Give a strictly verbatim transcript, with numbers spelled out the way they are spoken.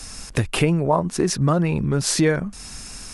The king wants his money, monsieur.